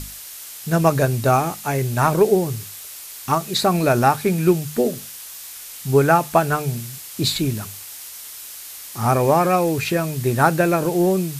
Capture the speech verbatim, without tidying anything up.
na maganda ay naroon ang isang lalaking lumpong mula pa ng isilang. Araw-araw siyang dinadala roon